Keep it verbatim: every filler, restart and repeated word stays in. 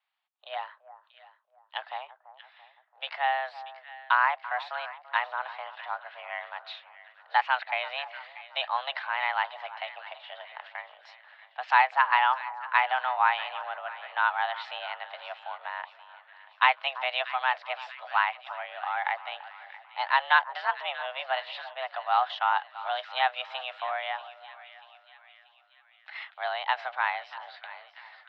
Yeah. Okay. Because I personally, I'm not a fan of photography very much. That sounds crazy. The only kind I like is like taking pictures with my friends. Besides that, I don't, I don't know why anyone would not rather see it in a video format. I think video formats gives life to where you are. I think, and I'm not. It doesn't have to be a movie, but it just has to be like a well shot. Really, yeah. Have you seen Euphoria? Really? I'm surprised. I'm surprised.